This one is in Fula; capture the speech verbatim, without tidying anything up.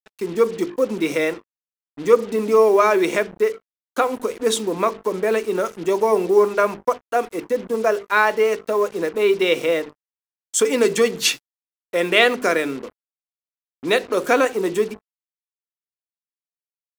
ke njobdi potndi heen njobdi ndi o waawi heɓde kanko e ɓesngu makko mbela ina njogoo nguurdam poɗɗam e teddungal aade tawa ina ɓeydee heen so ina jojji e ndeen ka renndo neɗɗo kala ina jogi